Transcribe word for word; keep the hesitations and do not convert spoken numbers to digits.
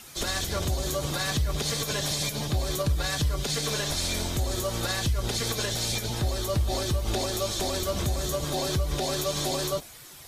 Mash 'em, boy, love mash 'em, chick 'em in a stew, boy, love mash 'em, chick 'em in a stew, boy, love mash 'em, chick 'em in a stew, boy, love, boy, love, boy, love, boy, love, boy, love, boy, love, boy, love, boy, love.